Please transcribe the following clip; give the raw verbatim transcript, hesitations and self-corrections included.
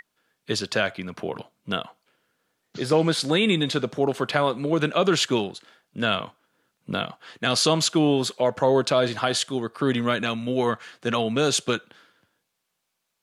is attacking the portal? No. Is Ole Miss leaning into the portal for talent more than other schools? No. No. Now, some schools are prioritizing high school recruiting right now more than Ole Miss, but